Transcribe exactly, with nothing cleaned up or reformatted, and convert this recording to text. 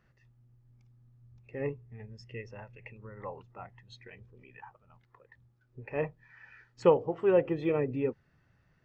Okay, and in this case I have to convert it always back to a string for me to have an output. Okay, so hopefully that gives you an idea